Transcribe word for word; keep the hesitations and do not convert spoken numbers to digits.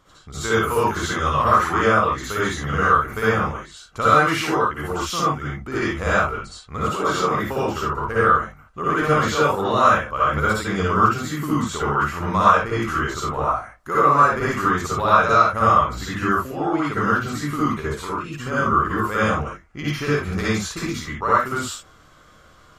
instead of focusing on the harsh realities facing American families. Time is short before something big happens, and that's why so many folks are preparing. They're becoming self-reliant by investing in emergency food storage from My Patriot Supply. Go to my patriot supply dot com and secure four-week emergency food kits for each member of your family. Each kit contains tasty breakfast,